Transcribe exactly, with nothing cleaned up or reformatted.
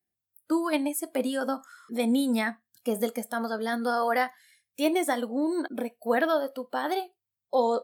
Tú en ese periodo de niña, que es del que estamos hablando ahora, ¿tienes algún recuerdo de tu padre? ¿O